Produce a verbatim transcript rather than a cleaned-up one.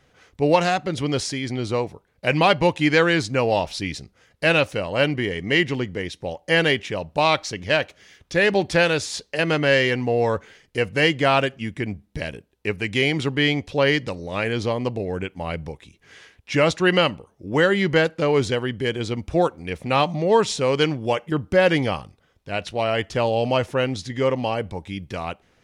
But what happens when the season is over? At MyBookie, there is no off season. N F L, N B A, Major League Baseball, N H L, boxing, heck, table tennis, M M A, and more. If they got it, you can bet it. If the games are being played, the line is on the board at MyBookie. Just remember, where you bet, though, is every bit as important, if not more so, than what you're betting on. That's why I tell all my friends to go to my bookie dot